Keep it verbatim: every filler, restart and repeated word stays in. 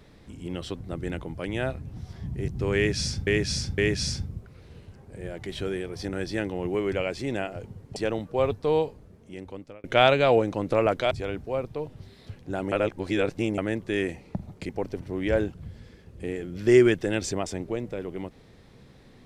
y nosotros también acompañar. Esto es, es, es eh, aquello de, recién nos decían, como el huevo y la gallina, iniciar un puerto y encontrar carga o encontrar la carga, iniciar el puerto, la mejor acogida artísticamente que el porte fluvial eh, debe tenerse más en cuenta de lo que hemos